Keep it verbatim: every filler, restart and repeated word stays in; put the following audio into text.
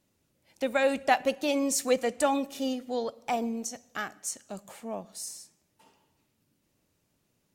The road that begins with a donkey will end at a cross.